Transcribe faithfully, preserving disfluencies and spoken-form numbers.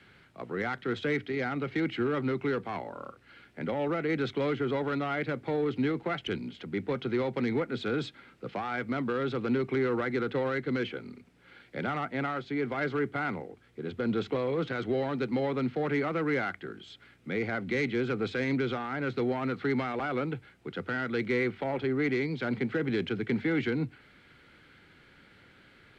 of reactor safety and the future of nuclear power. And already disclosures overnight have posed new questions to be put to the opening witnesses, the five members of the Nuclear Regulatory Commission. An N R C advisory panel, it has been disclosed, has warned that more than forty other reactors may have gauges of the same design as the one at Three Mile Island, which apparently gave faulty readings and contributed to the confusion.